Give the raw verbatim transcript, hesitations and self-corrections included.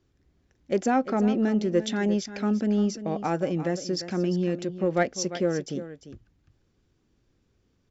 It's our commitment to the Chinese companies or other investors coming here to provide security.